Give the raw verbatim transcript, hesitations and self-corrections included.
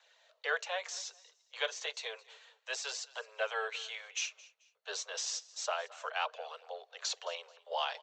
AirTags, you gotta stay tuned. This is another huge business side for Apple, and we'll explain why.